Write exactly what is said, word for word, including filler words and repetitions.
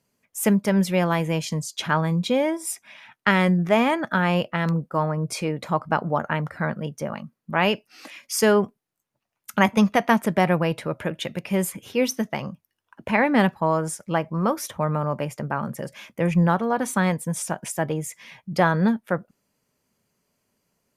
symptoms, realizations, challenges. And then I am going to talk about what I'm currently doing, right? So I think that that's a better way to approach it, because here's the thing. Perimenopause, like most hormonal-based imbalances, there's not a lot of science and stu- studies done for